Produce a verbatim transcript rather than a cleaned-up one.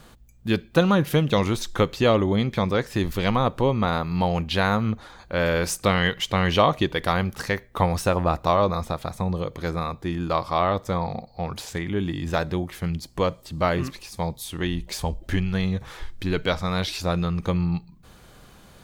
il y a tellement de films qui ont juste copié Halloween, puis on dirait que c'est vraiment pas ma, mon jam. Euh, c'est un, c'est un genre qui était quand même très conservateur dans sa façon de représenter l'horreur. Tu sais, on, on le sait, là, les ados qui fument du pot, qui baissent, mm. puis qui se font tuer, qui se font punir, puis le personnage qui s'en donne comme